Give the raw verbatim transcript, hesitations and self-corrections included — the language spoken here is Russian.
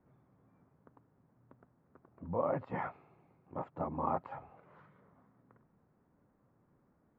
Батя, автомат.